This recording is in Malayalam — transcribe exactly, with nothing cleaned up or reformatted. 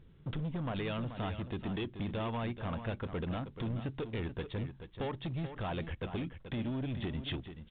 ആധുനിക മലയാള സാഹിത്യത്തിന്റെ പിതാവായി കണക്കാക്കപ്പെടുന്ന തുഞ്ചത്ത് എഴുത്തച്ഛൻ പോർച്ചുഗീസ് കാലഘട്ടത്തിൽ തിരൂരിൽ ജനിച്ചു.